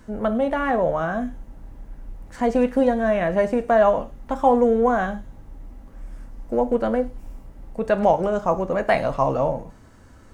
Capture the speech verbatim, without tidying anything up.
มันไม่ได้บอกว่าใช้ชีวิตคือยังไงอ่ะใช้ชีวิตไปแล้วถ้าเขารู้อ่ะกูว่ากูจะไม่กูจะบอกเลิกเขากูจะไม่แต่งกับเขาแล้ว